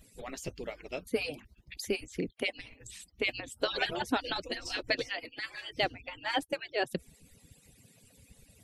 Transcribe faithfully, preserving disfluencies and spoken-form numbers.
buena estatura, ¿verdad? Sí, sí, sí, tienes, tienes toda la razón, no te voy a pelear en nada, ya me ganaste, me llevaste